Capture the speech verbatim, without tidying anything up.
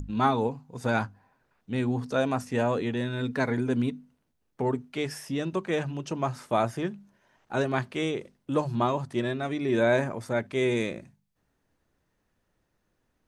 mago, o sea, me gusta demasiado ir en el carril de mid porque siento que es mucho más fácil. Además que los magos tienen habilidades, o sea, que